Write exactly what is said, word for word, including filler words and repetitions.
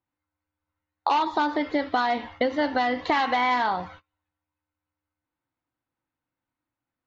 All songs written by Isobel Campbell.